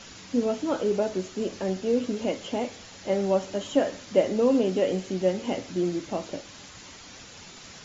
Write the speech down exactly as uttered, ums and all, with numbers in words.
He was not able to sleep until he had checked and was assured that no major incident had been reported.